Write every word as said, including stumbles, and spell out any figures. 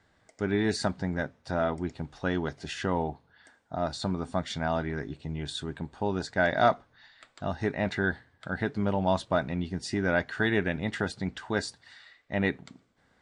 but it is something that uh, we can play with to show uh, some of the functionality that you can use. So we can pull this guy up. I'll hit enter or hit the middle mouse button, and you can see that I created an interesting twist, and it